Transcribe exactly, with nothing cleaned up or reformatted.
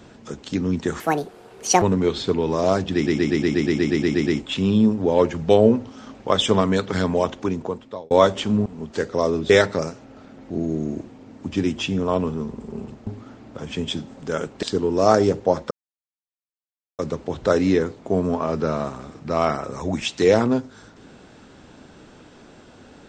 aqui no interfone. Chama no meu celular, direitinho, o áudio bom, o acionamento remoto por enquanto está ótimo, no teclado do tecla, o, o direitinho lá no, no a gente da celular e a porta a da portaria como a da, da rua externa.